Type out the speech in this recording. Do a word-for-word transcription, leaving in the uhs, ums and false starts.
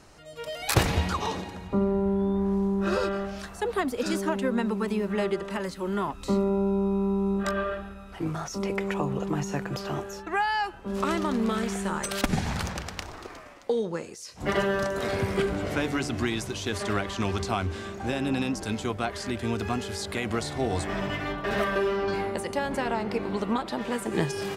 Sometimes it is hard to remember whether you have loaded the pellet or not. I must take control of my circumstance. Hurrah! I'm on my side. Always. Favour is a breeze that shifts direction all the time. Then, in an instant, you're back sleeping with a bunch of scabrous whores. As it turns out, I'm capable of much unpleasantness.